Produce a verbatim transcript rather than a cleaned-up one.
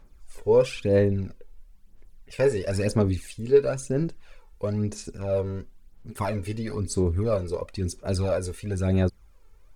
vorstellen, ich weiß nicht, also erstmal, wie viele das sind und ähm, vor allem, wie die uns so hören, so ob die uns, also, also viele sagen ja,